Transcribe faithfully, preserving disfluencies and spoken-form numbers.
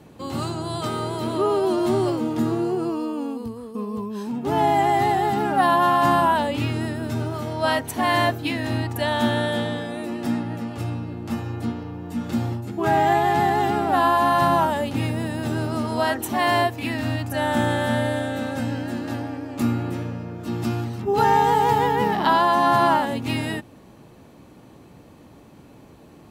Ooh, where are you? What have you done? Where are you? What have you done? Where